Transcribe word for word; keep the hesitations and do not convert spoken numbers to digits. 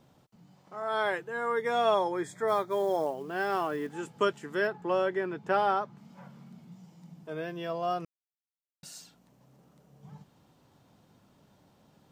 Alright, there we go. We struck oil. Now you just put your vent plug in the top and then you'll un